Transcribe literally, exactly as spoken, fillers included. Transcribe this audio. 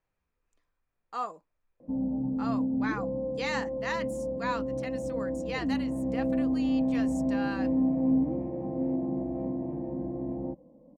Oh. Oh, wow. Yeah, that's... Wow, the Ten of Swords. Yeah, that is definitely just, uh...